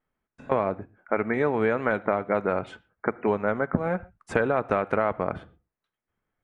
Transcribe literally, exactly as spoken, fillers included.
Savādi, ar mīlu vienmēr tā gadās, kad to nemeklē, ceļā tā trāpās.